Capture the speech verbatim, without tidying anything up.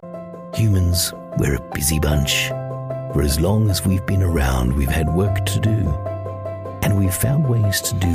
Humans, we're a busy bunch. For as long as we've been around, we've had work to do. And we've found ways to do